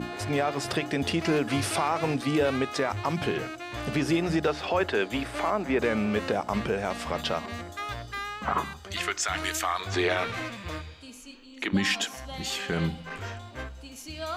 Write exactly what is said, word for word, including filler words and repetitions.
Letzten Jahres trägt den Titel "Wie fahren wir mit der Ampel?". Wie sehen Sie das heute? Wie fahren wir denn mit der Ampel, Herr Fratscher? Ich würde sagen, wir fahren sehr gemischt. Ich ähm